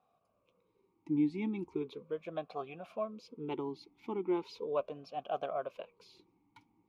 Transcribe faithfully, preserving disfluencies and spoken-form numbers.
The museum includes regimental uniforms, medals, photographs, weapons, and other artifacts.